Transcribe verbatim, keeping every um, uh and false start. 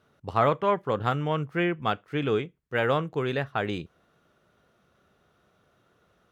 ভাৰতৰ প্ৰধানমন্ত্ৰীৰ মাতৃলৈ প্ৰেৰণ কৰিলে শাড়ী